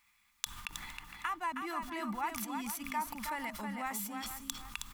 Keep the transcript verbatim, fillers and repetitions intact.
Ababio kple Boati yi sika kuƒe le Obuasi.